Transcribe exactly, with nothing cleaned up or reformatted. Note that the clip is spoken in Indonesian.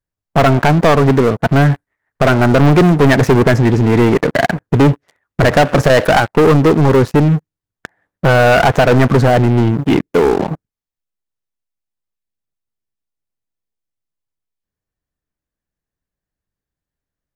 orang kantor gitu loh, karena orang kantor mungkin punya kesibukan sendiri-sendiri gitu kan. Jadi mereka percaya ke aku untuk ngurusin uh, acaranya perusahaan ini gitu.